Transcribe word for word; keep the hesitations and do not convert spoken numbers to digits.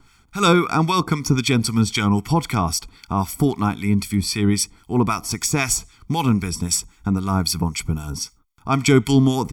Hello and welcome to the Gentleman's Journal podcast, our fortnightly interview series all about success, modern business and the lives of entrepreneurs. I'm Joe Bullmore,